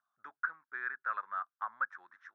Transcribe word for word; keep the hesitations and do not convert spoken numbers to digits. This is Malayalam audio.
ദുഃഖം പേറിത്തളർന്ന അമ്മ ചോദിച്ചു.